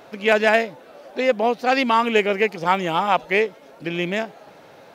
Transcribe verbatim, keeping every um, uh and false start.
किया जाए। तो ये बहुत सारी मांग लेकर के किसान यहाँ आपके दिल्ली में